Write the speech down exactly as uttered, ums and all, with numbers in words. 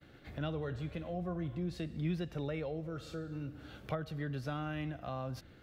In other words, you can over reduce it, use it to lay over certain parts of your design. Uh,